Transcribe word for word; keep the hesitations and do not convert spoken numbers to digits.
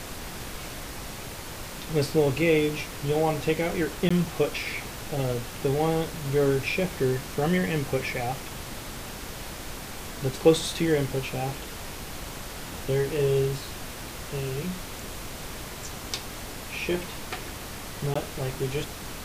this little gauge, you'll want to take out your input, uh, the one, your shifter from your input shaft that's closest to your input shaft. There is a shift nut like we just